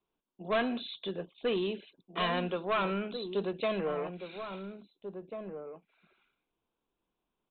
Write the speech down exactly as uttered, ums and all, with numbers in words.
Once to the thief, and once to the general. And once to the general.